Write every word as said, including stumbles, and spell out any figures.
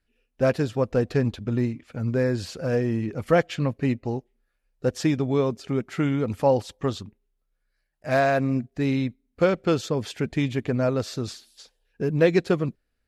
That is what they tend to believe. And there's a, a fraction of people that see the world through a true and false prism. And the purpose of strategic analysis, negative and